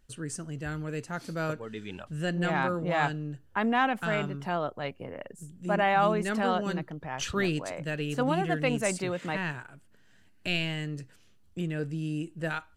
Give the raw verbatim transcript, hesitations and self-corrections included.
recently done where they talked about the number yeah, one. Yeah. I'm not afraid um, to tell it like it is, the, but I always tell it in a compassionate trait way. That a so one of the things I do with my have. And you know the the